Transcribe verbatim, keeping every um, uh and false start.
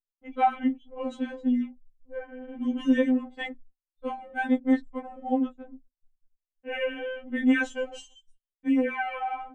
Vi var ikke så til at sige, nu ved jeg ikke nogle ting, som man ikke vidste for nogle måneder siden. Men jeg synes, det er